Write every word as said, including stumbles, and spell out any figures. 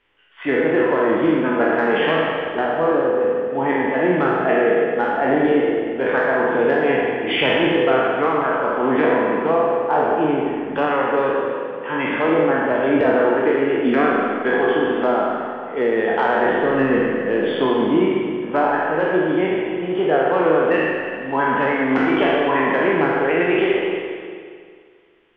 سیاست خارجی هموطنشان در حال حاضر مهمترین مسئله مسئله به خطر افتادن شدید برجام هست و خروج آمریکا از این قرارداد تنش‌های منطقه‌ای در روابط بین ایران به خصوص و عربستان سعودی و از طرف دیگه اینکه در حال حاضر مهمترین یکی از مهمترین مسائل اینه که